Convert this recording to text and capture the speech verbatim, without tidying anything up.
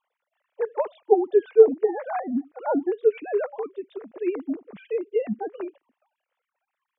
Der Postbote stürmte herein, rannte so schnell er konnte zum Tresen und stellte ein Paket.